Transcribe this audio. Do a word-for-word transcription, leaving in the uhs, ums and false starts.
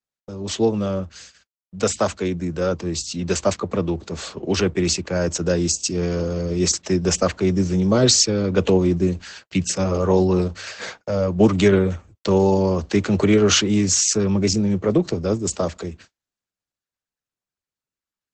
условно, доставка еды, да, то есть и доставка продуктов уже пересекается, да, есть, э, если ты доставкой еды занимаешься, готовой еды, пицца, роллы, э, бургеры, то ты конкурируешь и с магазинами продуктов, да, с доставкой.